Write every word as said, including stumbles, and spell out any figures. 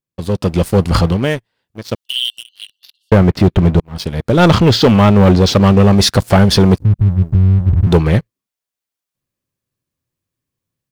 זאת הדלפות וכדומה, מצפה המציאות המדומה של אפל. אנחנו שמענו על זה, שמענו על המשקפיים של דומה.